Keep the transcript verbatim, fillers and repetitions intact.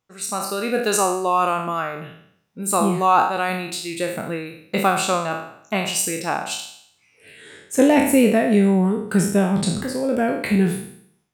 responsibility, but there's a lot on mine. There's a yeah. lot that I need to do differently if I'm showing up anxiously attached. So let's say that you, because the hot topic is all about kind of